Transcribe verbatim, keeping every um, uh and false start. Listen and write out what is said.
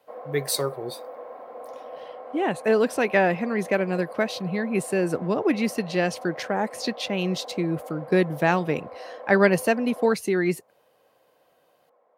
Big circles. Yes, and it looks like, uh, Henry's got another question here. He says, "What would you suggest for tracks to change to for good valving? I run a seventy-four series